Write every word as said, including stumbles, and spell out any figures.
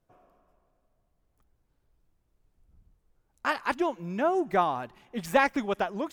I, I don't know God, exactly what that looks